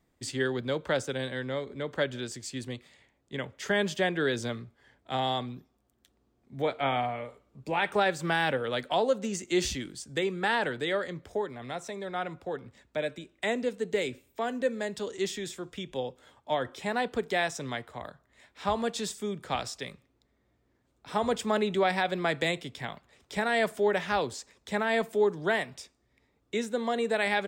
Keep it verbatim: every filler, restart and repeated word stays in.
here with no precedent or no no prejudice, excuse me, you know, transgenderism, um, what uh, Black Lives Matter, like all of these issues, they matter. They are important. I'm not saying they're not important, but at the end of the day, fundamental issues for people are: can I put gas in my car? How much is food costing? How much money do I have in my bank account? Can I afford a house? Can I afford rent? Is the money that I have